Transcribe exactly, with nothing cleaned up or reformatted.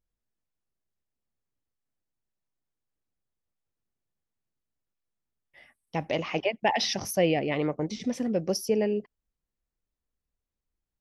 طب الحاجات بقى الشخصية، يعني ما كنتيش مثلا بتبصي لل